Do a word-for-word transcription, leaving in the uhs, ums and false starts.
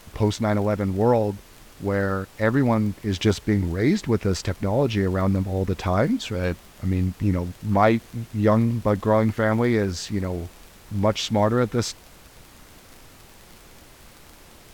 post nine eleven world where everyone is just being raised with this technology around them all the time. That's right. I mean, you know, my young but growing family is, you know, much smarter at this